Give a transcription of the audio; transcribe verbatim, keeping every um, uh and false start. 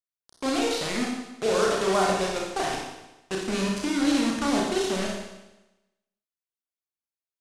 explanation or derivative effect between two leading coefficients